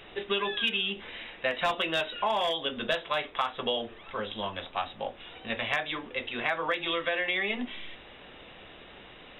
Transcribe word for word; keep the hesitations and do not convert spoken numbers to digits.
this little kitty that's helping us all live the best life possible for as long as possible. And if you have, your, if you have a regular veterinarian,